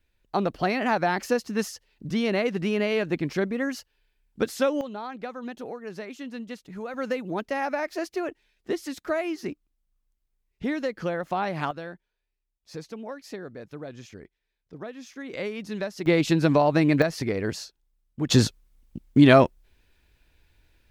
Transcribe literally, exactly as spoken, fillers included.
on the planet have access to this D N A, the D N A of the contributors, but so will non-governmental organizations and just whoever they want to have access to it. This is crazy. Here they clarify how their system works here a bit, the registry. The registry aids investigations involving investigators, which is, you know,